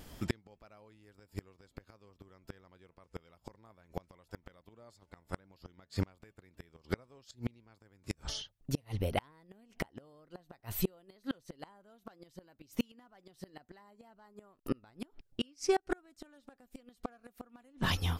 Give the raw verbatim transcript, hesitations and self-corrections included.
El tiempo para hoy es de cielos despejados durante la mayor parte de la jornada. En cuanto a las temperaturas, alcanzaremos hoy máximas de treinta y dos grados y mínimas de veintidós. Llega el verano, el calor, las vacaciones, los helados, baños en la piscina, baños en la playa, baño... ¿Baño? ¿Y si aprovecho las vacaciones para reformar el baño?